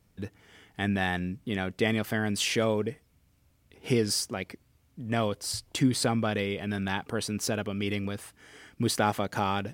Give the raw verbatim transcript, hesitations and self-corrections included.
And then, you know, Daniel Farrens showed his like notes to somebody, and then that person set up a meeting with Mustafa Akkad